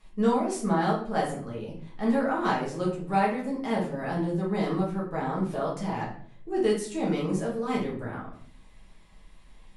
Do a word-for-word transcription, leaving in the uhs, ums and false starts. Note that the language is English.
Nora smiled pleasantly, and her eyes looked brighter than ever under the rim of her brown felt hat, with its trimmings of lighter brown.